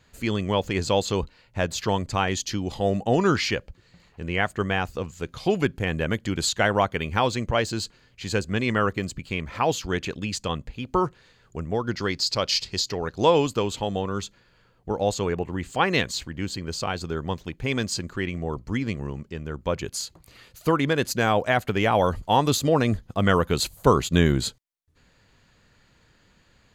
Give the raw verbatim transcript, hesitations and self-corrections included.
Feeling Wealthy has also had strong ties to home ownership. In the aftermath of the COVID pandemic, due to skyrocketing housing prices, she says many Americans became house rich, at least on paper. When mortgage rates touched historic lows, those homeowners were also able to refinance, reducing the size of their monthly payments and creating more breathing room in their budgets. thirty minutes now after the hour on This Morning, America's First News.